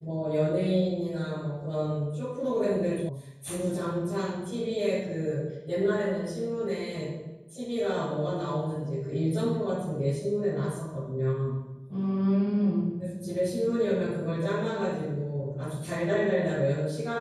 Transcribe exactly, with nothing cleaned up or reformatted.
뭐 연예인이나 뭐 그런 쇼 프로그램들 좀 주구장창 티비에 그 옛날에는 신문에 티비가 뭐가 나오는지 그 일정표 같은 게 신문에 나왔었거든요. 음. 그래서 집에 신문이 오면 그걸 잘라가지고 아주 달달달달 외워서 시간